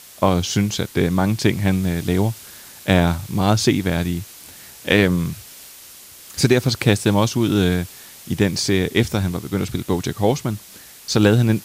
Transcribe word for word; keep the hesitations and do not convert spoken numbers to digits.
og synes, at øh, mange ting, han øh, laver, er meget seværdige. Øhm, så derfor så kastede jeg mig også ud øh, i den serie, efter han var begyndt at spille BoJack Horseman. Så lavede han en